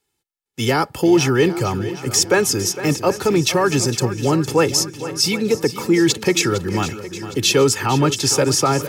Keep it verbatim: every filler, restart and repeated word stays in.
The app pulls your income, expenses, and upcoming charges into one place, so you can get the clearest picture of your money. It shows how much to set aside